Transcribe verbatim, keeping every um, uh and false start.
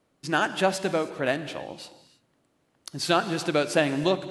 It's not just about credentials. It's not just about saying, look,